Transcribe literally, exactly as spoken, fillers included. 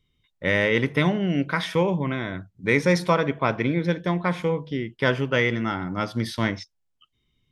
É, ele tem um cachorro, né? Desde a história de quadrinhos, ele tem um cachorro que, que ajuda ele na- nas missões.